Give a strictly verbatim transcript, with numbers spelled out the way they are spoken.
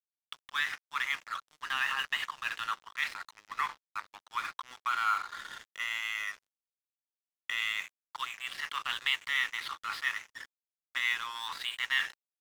tú puedes, por ejemplo, una vez al mes comerte una hamburguesa, como no, tampoco es como para eh, eh, cohibirse totalmente de esos placeres, pero sí tener